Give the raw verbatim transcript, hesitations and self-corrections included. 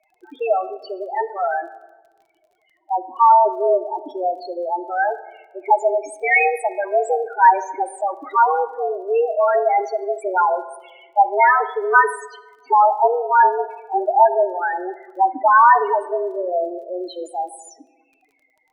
appeal to the emperor. Like power would appeal to the emperor, because an experience of the risen Christ has so powerfully reoriented his life that now he must tell anyone and everyone what God has been doing in Jesus.